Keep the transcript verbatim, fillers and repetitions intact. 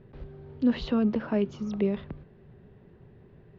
ну все отдыхайте, Сбер.